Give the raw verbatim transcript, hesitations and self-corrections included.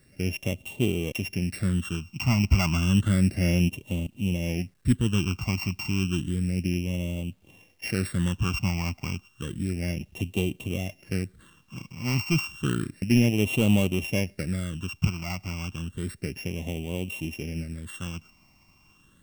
There's stuff too, just in terms of trying to put out my own content, uh, you know, people that you're closer to that you maybe want to share some more personal work with, that you want to date to that. So uh, it's just for being able to share more of yourself, but not just put it out there like on Facebook so the whole world sees it and then they show it.